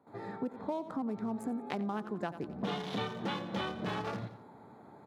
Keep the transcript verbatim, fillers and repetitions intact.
with Paul Conway Thompson and Michael Duffy.